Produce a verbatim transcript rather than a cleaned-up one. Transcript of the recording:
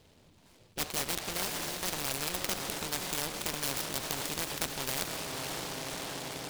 La clavícula és normalment l'articulació que uneix les anteres papil·lars